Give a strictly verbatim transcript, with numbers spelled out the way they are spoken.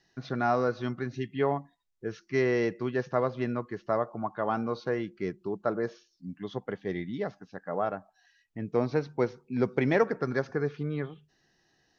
mencionado desde un principio es que tú ya estabas viendo que estaba como acabándose y que tú tal vez incluso preferirías que se acabara. Entonces, pues lo primero que tendrías que definir